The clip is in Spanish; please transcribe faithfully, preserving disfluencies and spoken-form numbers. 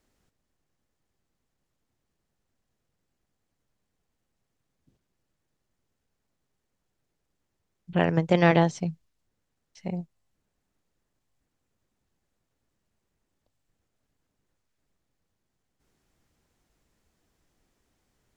Realmente no era así. Sí.